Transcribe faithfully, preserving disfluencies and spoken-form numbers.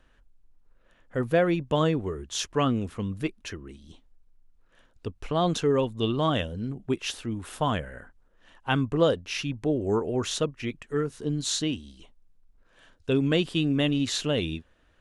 Her very byword sprung from victory, the planter of the lion which through fire and blood she bore o'er subject earth and sea, though making many slaves,